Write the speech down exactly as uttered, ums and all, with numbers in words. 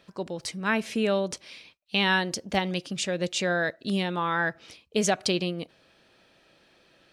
applicable to my field, and then making sure that your E M R is updating